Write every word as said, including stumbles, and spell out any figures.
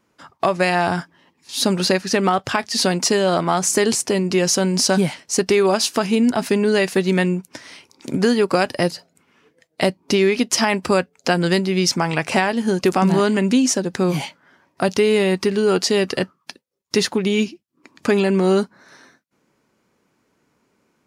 at være, som du sagde, for eksempel meget praktisk orienteret og meget selvstændig og sådan, så, yeah. så det er jo også for hende at finde ud af, fordi man ved jo godt, at, at det er jo ikke et tegn på, at der nødvendigvis mangler kærlighed, det er jo bare Nej. måden, man viser det på. Yeah. Og det, det lyder jo til, at, at det skulle lige på en eller anden måde